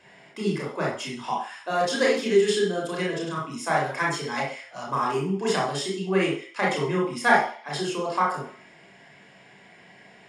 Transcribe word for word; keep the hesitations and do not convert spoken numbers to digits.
第一个冠军哈。呃，值得一提的就是呢，昨天的这场比赛呢，看起来呃马林不晓得是因为太久没有比赛，还是说他可能